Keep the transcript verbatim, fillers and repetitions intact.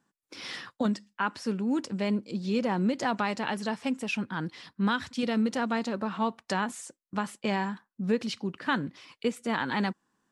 Und absolut, wenn jeder Mitarbeiter, also da fängt es ja schon an, macht jeder Mitarbeiter überhaupt das, was er wirklich gut kann? Ist er an einer